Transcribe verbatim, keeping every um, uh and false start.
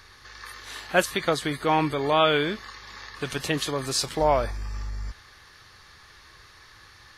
That's because we've gone below the potential of the supply.